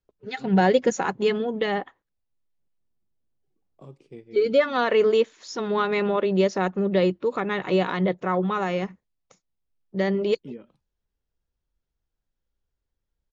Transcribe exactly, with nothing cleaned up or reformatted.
Nya kembali ke saat dia muda. Oke. Jadi dia nge-relieve semua memori dia saat muda itu karena ya ada trauma lah ya. Dan dia Iya.